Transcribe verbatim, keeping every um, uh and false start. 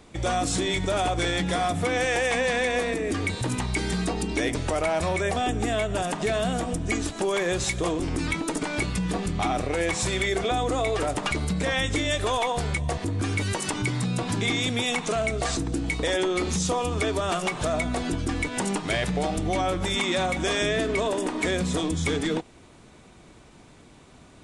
Tacita de café, temprano de mañana ya dispuesto a recibir la aurora que llegó. Y mientras el sol levanta, me pongo al día de lo que sucedió.